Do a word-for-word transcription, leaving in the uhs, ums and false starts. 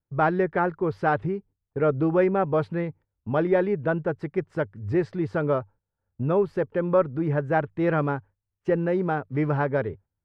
बाल्यकालको साथी र दुबईमा बस्ने मलयाली दन्तचिकित्सक जेस्लीसँग नौ सेप्टेम्बर दुई हजार तेह्रमा चेन्नईमा विवाह गरे।